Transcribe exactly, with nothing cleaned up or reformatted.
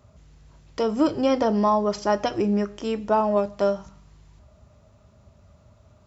the road near the mall was flooded with milky brown water